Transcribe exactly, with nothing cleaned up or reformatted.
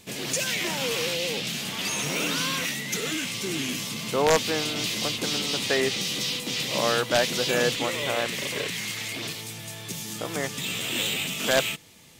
Go up and punch him in the face or back of the head one time. Good. Come here. Crap.